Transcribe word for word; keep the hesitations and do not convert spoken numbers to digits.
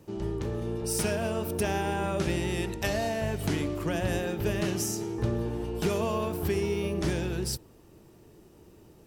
Self-doubt in every crevice, your fingers